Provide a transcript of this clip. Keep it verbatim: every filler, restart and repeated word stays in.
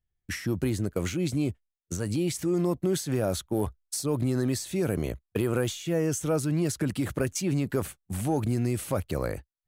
В ищу признаков жизни задействую нотную связку с огненными сферами, превращая сразу нескольких противников в огненные факелы.